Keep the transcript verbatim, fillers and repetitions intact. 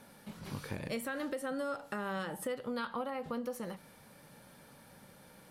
Okay. Están empezando a hacer una hora de cuentos en la...